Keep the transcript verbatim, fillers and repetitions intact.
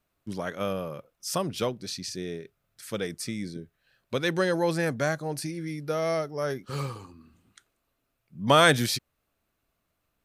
was like, uh, some joke that she said for their teaser. But they bringing Roseanne back on T V, dog. Like, mind you, she